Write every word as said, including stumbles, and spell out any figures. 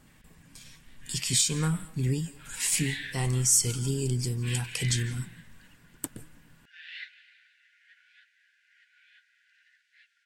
Ikushima, lui, fut banni sur l'île de Miyakajima.